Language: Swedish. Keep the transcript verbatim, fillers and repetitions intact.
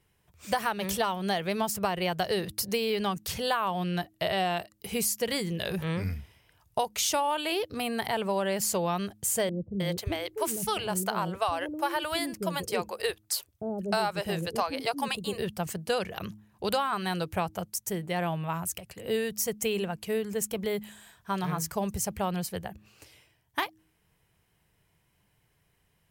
Det här med mm. clowner, vi måste bara reda ut. Det är ju någon clown-hysteri eh, nu. Mm. Och Charlie, min elvaårige son, säger till mig på fullaste allvar: på Halloween kommer inte jag gå ut överhuvudtaget. Jag kommer in utanför dörren. Och då har han ändå pratat tidigare om vad han ska klä ut sig till, vad kul det ska bli. Han och mm. hans kompisar planer och så vidare. Nej.